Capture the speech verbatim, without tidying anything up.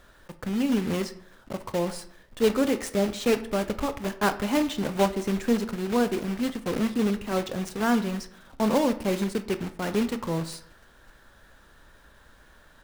Communion is, of course, to a good extent shaped by the popular apprehension of what is intrinsically worthy and beautiful in human carriage and surroundings on all occasions of dignified intercourse.